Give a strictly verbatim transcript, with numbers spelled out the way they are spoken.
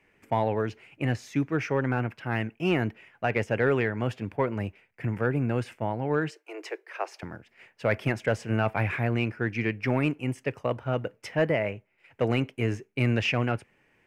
followers in a super short amount of time. And like I said earlier, most importantly, converting those followers into customers. So I can't stress it enough. I highly encourage you to join Insta Club Hub today. The link is in the show notes.